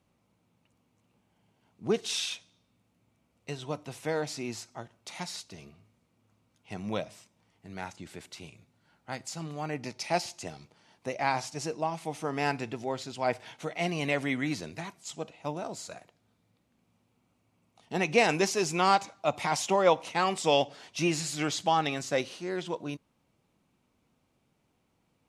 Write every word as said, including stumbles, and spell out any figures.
Which is what the Pharisees are testing him with in Matthew fifteen, right? Some wanted to test him. They asked, is it lawful for a man to divorce his wife for any and every reason? That's what Hillel said. And again, this is not a pastoral counsel. Jesus is responding and saying, here's what we need.